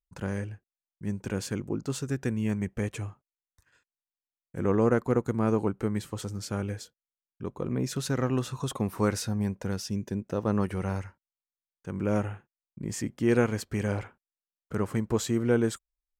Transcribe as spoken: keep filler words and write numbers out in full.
contra él, mientras el bulto se detenía en mi pecho. El olor a cuero quemado golpeó mis fosas nasales, lo cual me hizo cerrar los ojos con fuerza mientras intentaba no llorar, temblar, ni siquiera respirar, pero fue imposible al escuchar